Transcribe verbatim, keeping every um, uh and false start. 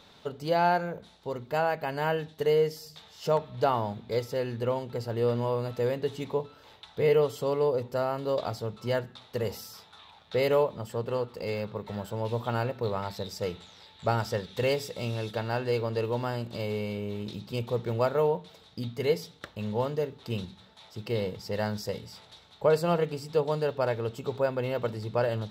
Sortear por cada canal tres Shockdown, que es el dron que salió de nuevo en este evento, chicos, pero solo está dando a sortear tres. Pero nosotros, eh, por como somos dos canales, pues van a ser seis. Van a ser tres en el canal de Gonder Goman eh, y King Scorpion War Robo, y tres en Gonder King. Así que serán seis. ¿Cuáles son los requisitos, Gonder, para que los chicos puedan venir a participar en nuestro